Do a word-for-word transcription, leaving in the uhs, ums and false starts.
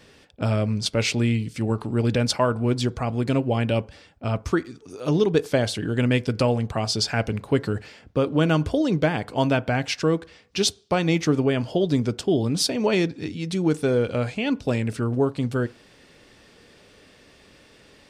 Um, especially if you work with really dense hardwoods, you're probably going to wind up uh, pre- a little bit faster. You're going to make the dulling process happen quicker. But when I'm pulling back on that backstroke, just by nature of the way I'm holding the tool, in the same way it, you do with a, a hand plane if you're working very...